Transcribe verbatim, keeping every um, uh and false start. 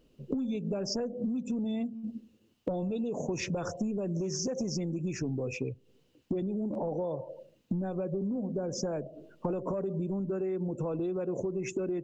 اون یک درصد میتونه عامل خوشبختی و لذت زندگیشون باشه. یعنی اون آقا نود و نه درصد حالا کار بیرون داره، مطالعه برای خودش داره،